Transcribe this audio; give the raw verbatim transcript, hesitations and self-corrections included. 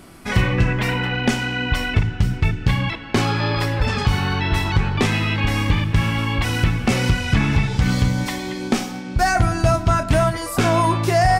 Barrel of my gun is smoking.